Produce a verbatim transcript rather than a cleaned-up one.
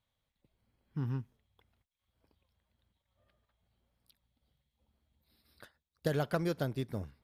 Ujú. Te la cambio tantito.